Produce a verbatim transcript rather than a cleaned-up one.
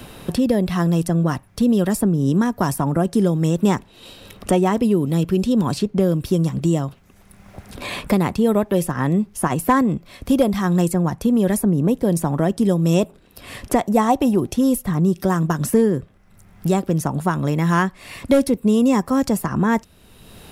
ที่เดินทางในจังหวัดที่มีรัศมีมากกว่าสองร้อยกิโลเมตรเนี่ยจะย้ายไปอยู่ในพื้นที่หมอชิดเดิมเพียงอย่างเดียวขณะที่รถโดยสารสายสั้นที่เดินทางในจังหวัดที่มีรัศมีไม่เกินสองร้อยกิโลเมตรจะย้ายไปอยู่ที่สถานีกลางบางซื่อแยกเป็นสองฝั่งเลยนะคะโดยจุดนี้เนี่ยก็จะสามารถ